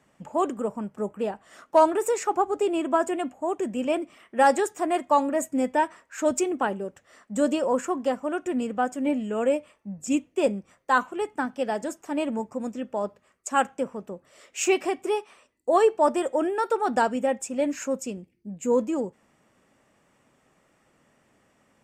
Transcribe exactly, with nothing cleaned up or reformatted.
Vote গ্রহণ প্রক্রিয়া। কংগ্রেসের সভাপতি নির্বাচনে ভোট দিলেন রাজস্থানের কংগ্রেস নেতা সচিন পাইলট। যদি অশোক গেহলট নির্বাচনে লড়ে জিততেন তাহলে তাঁকে রাজস্থানের মুখ্যমন্ত্রীর পদ ছাড়তে হতো। সেক্ষেত্রে ওই পদের অন্যতম দাবিদার ছিলেন সচিন। যদিও